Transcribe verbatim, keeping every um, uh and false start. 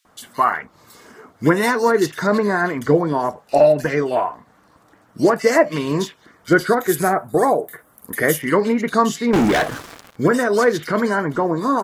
It's fine. When that light is coming on and going off all day long, what that means, the truck is not broke. Okay, so you don't need to come see me yet. When that light is coming on and going off,